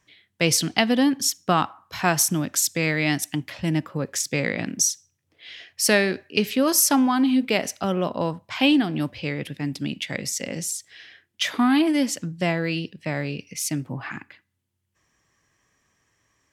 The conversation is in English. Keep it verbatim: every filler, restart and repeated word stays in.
based on evidence, but personal experience and clinical experience. So if you're someone who gets a lot of pain on your period with endometriosis, try this very, very simple hack.